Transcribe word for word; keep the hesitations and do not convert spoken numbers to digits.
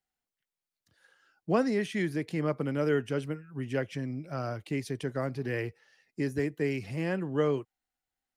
One of the issues that came up in another judgment rejection uh, case I took on today is that they hand wrote